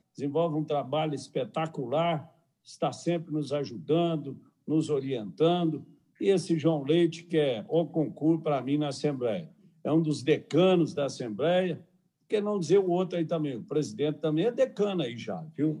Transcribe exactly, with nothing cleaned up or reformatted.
desenvolve um trabalho espetacular, está sempre nos ajudando, nos orientando. E esse João Leite, que é o concurso para mim na Assembleia. É um dos decanos da Assembleia, por que não dizer o outro aí também? O presidente também é decano aí já, viu?